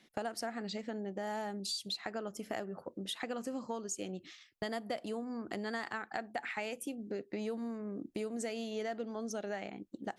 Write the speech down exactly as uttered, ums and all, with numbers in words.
فلا بصراحة أنا شايفة إن ده مش مش حاجة لطيفة قوي، خ- مش حاجة لطيفة خالص يعني. إن أنا أبدأ يوم، إن أنا أ- أبدأ حياتي ب- بيوم بيوم زي ده بالمنظر ده يعني، لا.